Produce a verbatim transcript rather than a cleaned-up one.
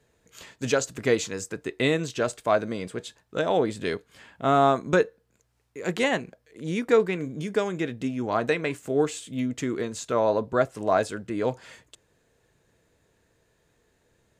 The justification is that the ends justify the means, which they always do. Um, but again, you go get, you go and get a D U I. They may force you to install a breathalyzer deal